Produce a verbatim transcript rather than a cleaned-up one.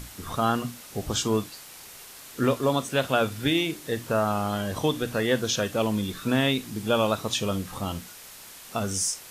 מבחן הוא פשוט לא, לא מצליח להביא את האיכות ואת הידע שהייתה לו מלפני בגלל הלחץ של המבחן. אז